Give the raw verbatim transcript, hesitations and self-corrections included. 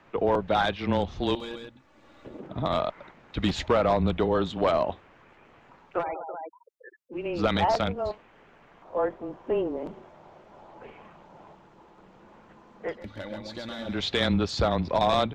or vaginal fluid uh, to be spread on the door as well. Like, like we need Does that make sense? Or some semen. Okay, once again, I understand this sounds odd,